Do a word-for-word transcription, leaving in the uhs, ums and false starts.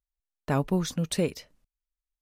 Dagbogsnotat